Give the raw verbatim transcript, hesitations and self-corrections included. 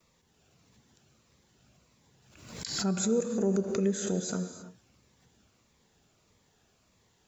обзор робот пылесоса.